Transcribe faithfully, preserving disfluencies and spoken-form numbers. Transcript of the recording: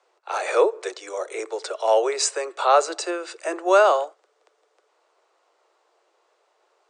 I hope that you are able to always think positive and well.